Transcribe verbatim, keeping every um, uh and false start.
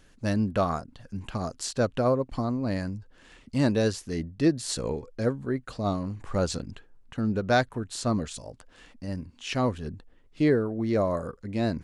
Then Dot and Tot stepped out upon land, and as they did so every clown present turned a backward somersault and shouted, "Here we are again!"